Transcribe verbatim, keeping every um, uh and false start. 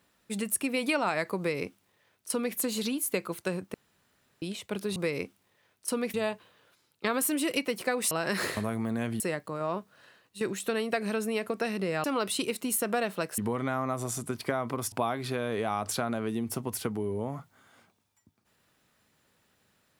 vždycky věděla, jakoby, co mi chceš říct, jako v té, te, víš, protože by, co mi, že, já myslím, že i teďka už, ale, a tak mi neví, jako jo, že už to není tak hrozný jako tehdy, já jsem lepší i v té sebereflexi. Výborná, ona zase teďka prostě pak, že já třeba nevidím, co potřebuju.